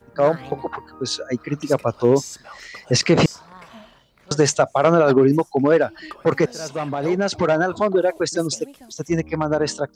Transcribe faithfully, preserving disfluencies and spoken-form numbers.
un poco porque pues hay crítica para todo, es que destaparon el algoritmo como era, porque tras bambalinas por ahí al fondo era cuestión, usted, usted tiene que mandar extracto